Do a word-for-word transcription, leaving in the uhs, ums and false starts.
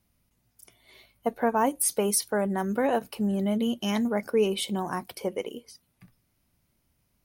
It provides space for a number of community and recreational activities.